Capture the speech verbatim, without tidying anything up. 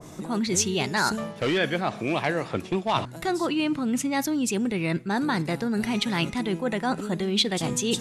旷世奇言呢。小月别看红了，还是很听话的。看过岳云鹏参加综艺节目的人，满满的都能看出来他对郭德纲和德云社的感激。